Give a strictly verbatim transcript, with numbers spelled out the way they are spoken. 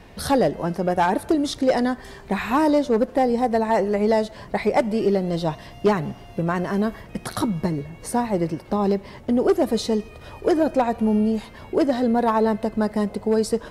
خلل، وأنت عرفت المشكلة أنا رح أعالج، وبالتالي هذا العلاج رح يؤدي إلى النجاح. يعني بمعنى أنا اتقبل، ساعد الطالب أنه إذا فشلت وإذا طلعت مو منيح وإذا هالمرة علامتك ما كانت كويسة